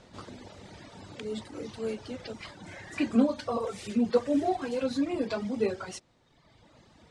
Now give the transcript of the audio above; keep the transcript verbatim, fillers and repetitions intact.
Двоє, двоє діток. Ну от допомога, я розумію, там буде якась.